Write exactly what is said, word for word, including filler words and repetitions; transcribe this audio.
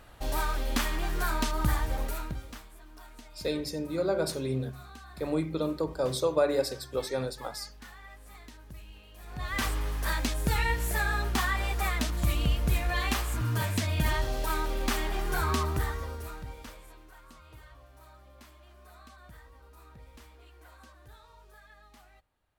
Se incendió la gasolina, que muy pronto causó varias explosiones más.